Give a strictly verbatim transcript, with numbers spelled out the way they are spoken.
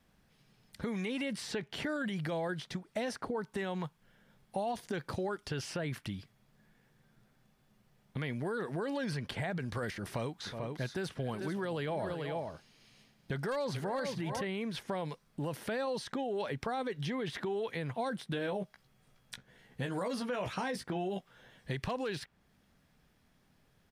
who needed security guards to escort them off the court to safety. I mean, we're we're losing cabin pressure, folks. folks. At this point, At this we really point, are. We really are. The girls' the varsity girls teams from LaFell School, a private Jewish school in Hartsdale, and Roosevelt High School, a public